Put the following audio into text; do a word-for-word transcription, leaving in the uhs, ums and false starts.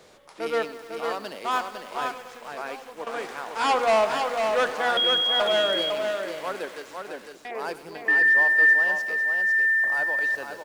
being nominated by corporate house. Out of, out of your territorial area. Part of their, part of their, drive human beings off those landscapes. Landscapes. I've always said that.